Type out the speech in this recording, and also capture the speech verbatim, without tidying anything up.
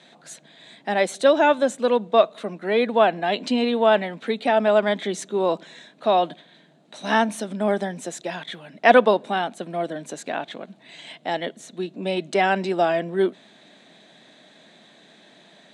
And I still have this little book from grade one, nineteen eighty-one, in Pre-Cam Elementary School called Plants of Northern Saskatchewan, Edible Plants of Northern Saskatchewan. And it's we made dandelion root